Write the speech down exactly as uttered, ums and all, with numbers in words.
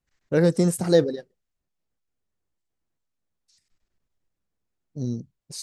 رقم اتنين استحلابل يعني. مم.